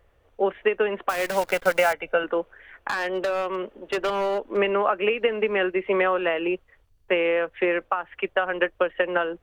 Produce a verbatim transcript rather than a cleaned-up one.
ਉਸ ਦੇ ਤੋਂ ਇੰਸਪਾਇਰਡ ਹੋ ਕੇ ਤੁਹਾਡੇ ਆਰਟੀਕਲ ਤੋਂ। ਐਂਡ ਜਦੋਂ ਮੈਨੂੰ ਅਗਲੇ ਹੀ ਦਿਨ ਦੀ ਮਿਲਦੀ ਸੀ ਮੈਂ ਉਹ ਲੈ ਲਈ ਅਤੇ ਫਿਰ ਪਾਸ ਕੀਤਾ ਹੰਡਰਡ ਪਰਸੈਂਟ ਨਾਲ।